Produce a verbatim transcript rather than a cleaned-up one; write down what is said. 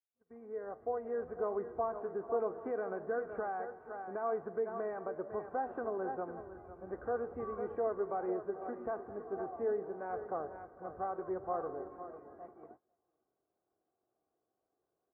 Be here. Four years ago, we sponsored this little kid on a dirt track, and now he's a big man. But the professionalism and the courtesy that you show everybody is a true testament to the series in NASCAR, and I'm proud to be a part of it. Thank you.